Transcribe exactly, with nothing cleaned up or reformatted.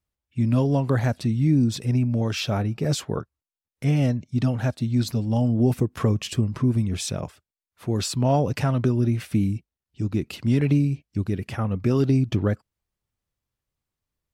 You no longer have to use any more shoddy guesswork, and you don't have to use the lone wolf approach to improving yourself. For a small accountability fee, you'll get community, you'll get accountability directly